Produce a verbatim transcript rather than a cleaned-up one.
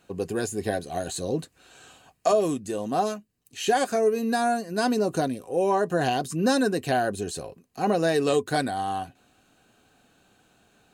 but the rest of the calves are sold. O Dilma, Shacharvim Nami Lokani, or perhaps none of the calves are sold. Amar le Lokana.